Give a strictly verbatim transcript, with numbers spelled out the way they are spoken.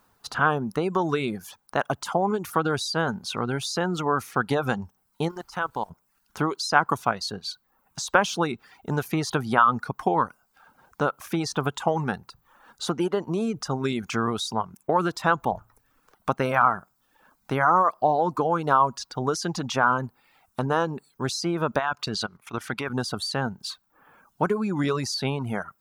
time, they believed that atonement for their sins, or their sins were forgiven in the temple through sacrifices, especially in the Feast of Yom Kippur, the Feast of Atonement. So they didn't need to leave Jerusalem or the temple, but they are. They are all going out to listen to John and then receive a baptism for the forgiveness of sins. What are we really seeing here?